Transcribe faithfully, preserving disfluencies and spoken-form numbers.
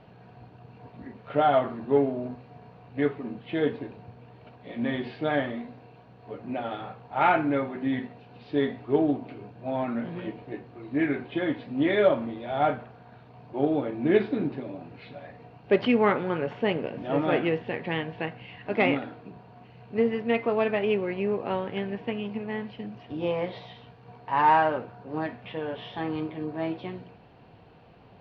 the crowd would go different churches and they sang, but now I never did say go to one. Mm-hmm. If it was in a church near me, I'd go and listen to them sing. But you weren't one of the singers, no, that's what you were trying to say. Okay, no. Missus Mikla, what about you? Were you uh, in the singing conventions? Yes, I went to a singing convention.